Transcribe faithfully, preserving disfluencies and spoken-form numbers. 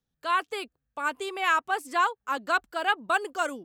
कार्तिक! पाँति मे आपस जाउ आ गप्प करब बन्द करू।